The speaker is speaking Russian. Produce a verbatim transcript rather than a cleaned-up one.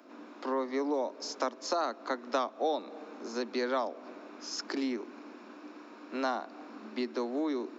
провело старца, когда он забирал склил на бедовую